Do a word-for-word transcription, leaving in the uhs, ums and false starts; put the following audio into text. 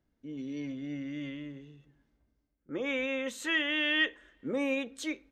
一米是米几